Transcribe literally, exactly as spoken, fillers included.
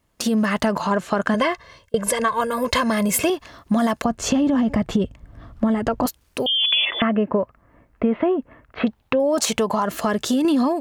टिमबाट घर फर्कँदा एकजना अनौठा मानिसले मलाई पछ्याइरहेका थिए। मलाई त कस्तो लागेको। त्यसै छिटो छिटो घर फर्किएँ नि हौ।